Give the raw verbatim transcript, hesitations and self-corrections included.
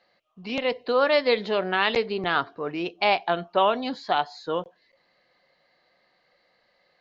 Direttore del Giornale di Napoli è Antonio Sasso.